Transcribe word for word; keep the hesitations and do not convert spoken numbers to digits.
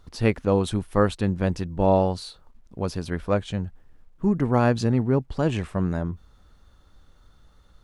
Take those who first invented balls, was his reflection. Who derives any real pleasure from them?